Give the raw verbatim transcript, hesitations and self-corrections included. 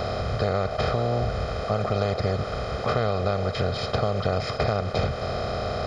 There are two unrelated Creole languages termed as Cant.